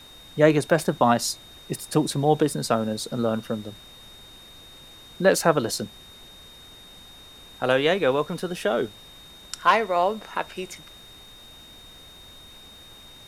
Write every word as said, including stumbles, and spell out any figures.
Jaeger's best advice is to talk to more business owners and learn from them. Let's have a listen. Hello Jaeger, welcome to the show. Hi Rob, happy to.